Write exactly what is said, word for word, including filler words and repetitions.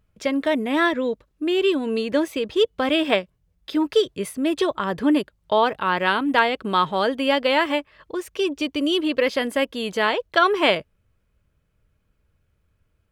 Kitchen का नया रूप मेरी उम्मीदों से भी परे है, क्योंकि इसमें जो आधुनिक और आरामदायक माहौल दिया गया है उसकी जितनी भी प्रशंसा की जाए कम है।